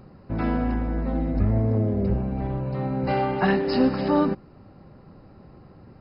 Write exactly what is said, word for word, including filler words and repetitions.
I took for